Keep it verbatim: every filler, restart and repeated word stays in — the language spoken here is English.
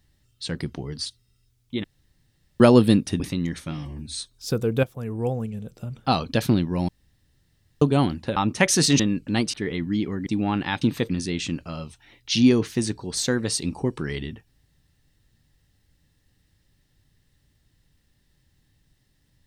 circuit boards, you know, relevant to within your phones. So they're definitely rolling in it then. Oh, definitely rolling. Still going. Um, Texas in nineteen a reorganization after the fiftianization of Geophysical Service Incorporated.